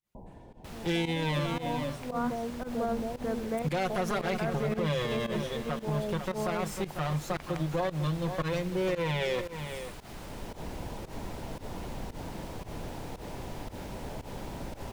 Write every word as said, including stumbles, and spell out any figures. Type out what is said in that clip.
E Galatasaray che comunque è fatto uno schiacciasassi, fa un sacco di gol, non ne prende.